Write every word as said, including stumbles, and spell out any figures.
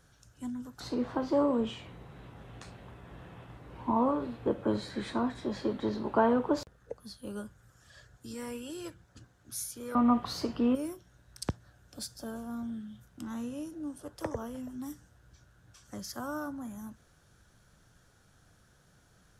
Eu não vou conseguir fazer hoje. Ó, depois do short, se desbugar eu consigo. consigo. E aí, se eu não conseguir postar, aí não vai ter live, né? Aí só amanhã.